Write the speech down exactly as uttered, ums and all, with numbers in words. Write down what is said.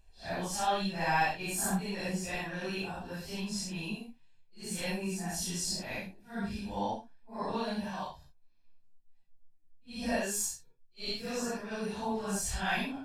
I will tell you that it's something that has been really uplifting to me, is getting these messages today from people who are willing to help. Because it feels like a really hopeless time